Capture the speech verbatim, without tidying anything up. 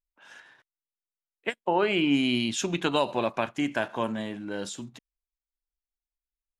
E poi subito dopo la partita con il sul